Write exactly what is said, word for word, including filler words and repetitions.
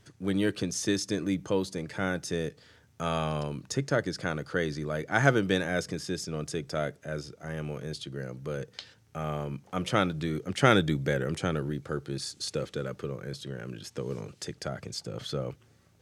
when you're consistently posting content, um, TikTok is kind of crazy. Like, I haven't been as consistent on TikTok as I am on Instagram, but um, I'm trying to do I'm trying to do better. I'm trying to repurpose stuff that I put on Instagram and just throw it on TikTok and stuff. So